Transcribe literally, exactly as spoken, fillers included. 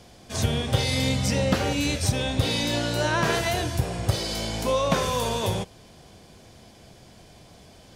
It's a new day, it's a new life.